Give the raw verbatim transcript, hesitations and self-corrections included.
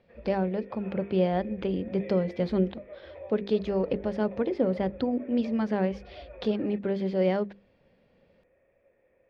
Te hablo con propiedad de, de todo este asunto, porque yo he pasado por eso, o sea, tú misma sabes que mi proceso de adopción